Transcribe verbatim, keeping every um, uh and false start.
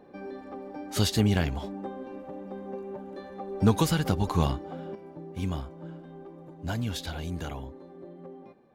そして未来も。残された僕は今何をしたらいいんだろう。